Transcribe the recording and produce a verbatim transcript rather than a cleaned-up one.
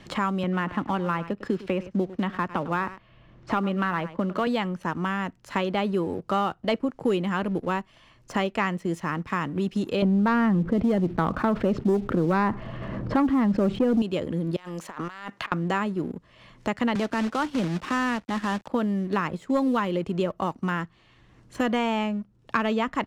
ชาวเมียนมาทางออนไลน์ก็คือ Facebook นะคะแต่ว่าชาวเมียนมาหลายคนก็ยังสามารถใช้ได้อยู่ก็ได้พูดคุยนะคะระบุว่าใช้การสื่อสารผ่าน วี พี เอ็น บ้างเพื่อที่จะติดต่อเข้า Facebook หรือว่าช่องทางโซเชียลมีเดียอื่นยังสามารถทำได้อยู่แต่ขณะเดียวกันก็เห็นภาพนะคะคนหลายช่วงวัยเลยทีเดียวออกมาแสดงอารยะขัด